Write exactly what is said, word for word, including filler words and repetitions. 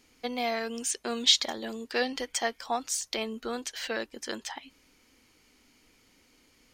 Ernährungsumstellung gründete Kotz den Bund für Gesundheit.